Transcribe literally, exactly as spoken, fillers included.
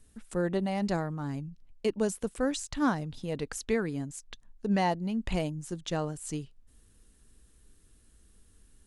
Ferdinand Armine. It was the first time he had experienced the maddening pangs of jealousy.